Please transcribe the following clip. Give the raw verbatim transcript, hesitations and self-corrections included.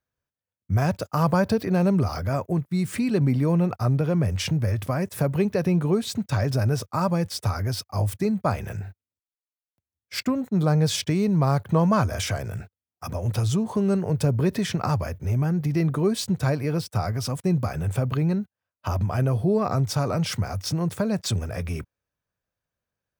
Matt arbeitet in einem Lager und wie viele Millionen andere Menschen weltweit verbringt er den größten Teil seines Arbeitstages auf den Beinen. Stundenlanges Stehen mag normal erscheinen, aber Untersuchungen unter britischen Arbeitnehmern, die den größten Teil ihres Tages auf den Beinen verbringen, haben eine hohe Anzahl an Schmerzen und Verletzungen ergeben.